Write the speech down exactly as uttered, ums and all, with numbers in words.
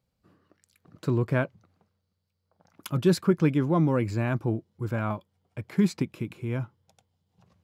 to look at. I'll just quickly give one more example with our acoustic kick here.